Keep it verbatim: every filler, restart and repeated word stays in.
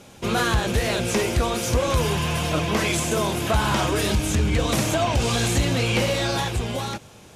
Mind and take control and breathe some fire into your soul. As in the air, that's what